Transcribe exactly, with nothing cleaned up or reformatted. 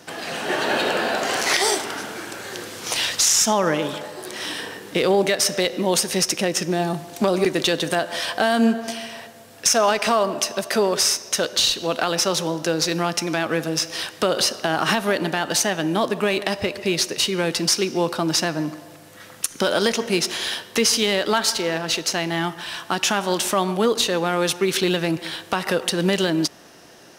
Sorry. It all gets a bit more sophisticated now. Well, you're the judge of that. Um, so I can't, of course, touch what Alice Oswald does in writing about rivers, but uh, I have written about the Severn, not the great epic piece that she wrote in Sleepwalk on the Severn, but a little piece. This year, last year, I should say now, I travelled from Wiltshire, where I was briefly living, back up to the Midlands.